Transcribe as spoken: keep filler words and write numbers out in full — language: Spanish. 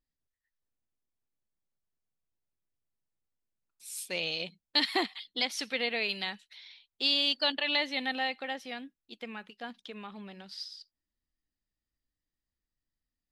Sí, las superheroínas. Y con relación a la decoración y temática, ¿qué más o menos?